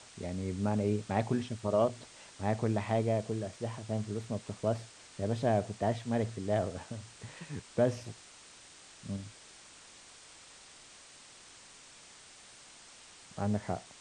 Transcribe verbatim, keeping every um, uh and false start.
يعني بمعنى ايه، معايا كل الشفرات، معايا كل حاجه، كل الاسلحه، فاهم، فلوس ما بتخلص. يا باشا كنت عايش ملك في اللعبه. بس. مم. عندك حق.